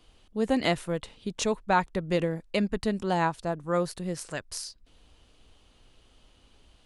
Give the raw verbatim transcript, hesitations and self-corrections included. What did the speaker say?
With an effort, he choked back the bitter, impotent laugh that rose to his lips.